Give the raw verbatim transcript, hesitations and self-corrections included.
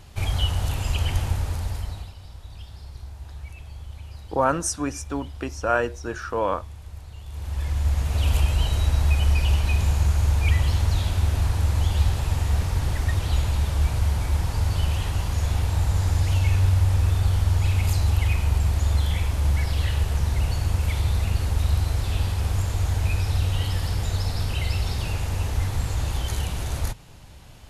Once we stood beside the shore.